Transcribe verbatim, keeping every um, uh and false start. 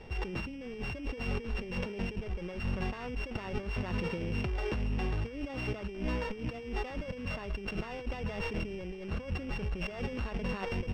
Die simulation communication solution implements profound survival strategies. Through their studies, we gain further insight into biodiversity and the importance of preserving habitats.